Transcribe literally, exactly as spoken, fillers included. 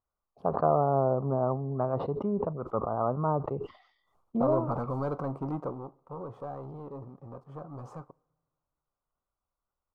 Sacaba una, una galletita, me preparaba el mate. Y Algo bueno, para comer tranquilito. Vos, vos ya ahí en, en la tuya me saco.